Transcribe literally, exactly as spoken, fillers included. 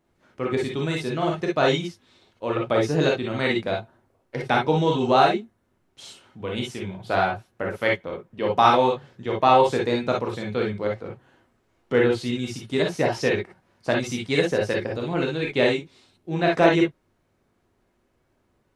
Porque si tú me dices, no, este país o los países de Latinoamérica están como Dubái, buenísimo, o sea, perfecto. Yo pago, yo pago setenta por ciento de impuestos. Pero si ni siquiera se acerca, o sea, ni siquiera se acerca. Estamos hablando de que hay una calle